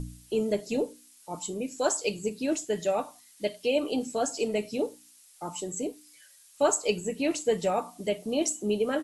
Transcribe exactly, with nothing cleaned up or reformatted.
in the queue. Option B, first executes the job that came in first in the queue. Option C, first executes the job that needs minimal